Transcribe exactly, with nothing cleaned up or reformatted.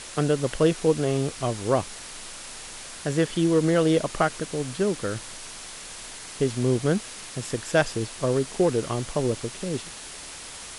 under the playful name of Rough, as if he were merely a practical joker. His movements and successes are recorded on public occasions.